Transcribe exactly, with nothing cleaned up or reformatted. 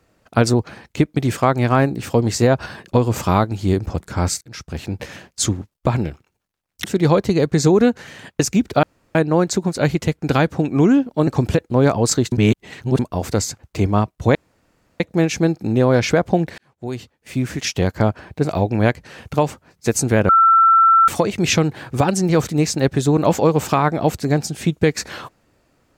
Also gebt mir die Fragen hier rein. Ich freue mich sehr, eure Fragen hier im Podcast entsprechend zu behandeln. Für die heutige Episode, es gibt einen neuen Zukunftsarchitekten drei Punkt null und eine komplett neue Ausrichtung auf das Thema Projektmanagement, ein neuer Schwerpunkt, wo ich viel, viel stärker das Augenmerk drauf setzen werde. Freue ich mich schon wahnsinnig auf die nächsten Episoden, auf eure Fragen, auf die ganzen Feedbacks